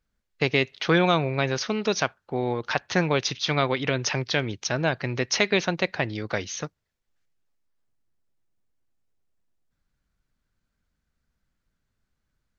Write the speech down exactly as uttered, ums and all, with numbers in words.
되게 조용한 공간에서 손도 잡고 같은 걸 집중하고 이런 장점이 있잖아. 근데 책을 선택한 이유가 있어?